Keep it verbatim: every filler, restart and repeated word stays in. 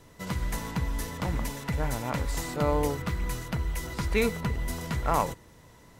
Oh my god, that was so stupid. Oh.